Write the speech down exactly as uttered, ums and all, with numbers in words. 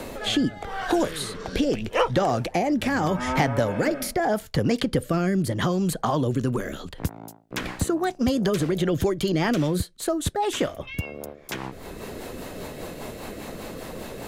Sheep, horse, pig, dog, and cow had the right stuff to make it to farms and homes all over the world. So what made those original fourteen animals so special?